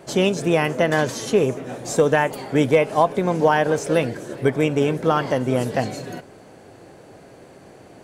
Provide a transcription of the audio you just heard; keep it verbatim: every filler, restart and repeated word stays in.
Change the antenna's shape so that we get optimum wireless link between the implant and the antenna.